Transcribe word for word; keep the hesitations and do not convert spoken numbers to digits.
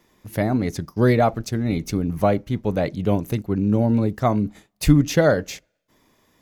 family. It's a great opportunity to invite people that you don't think would normally come to church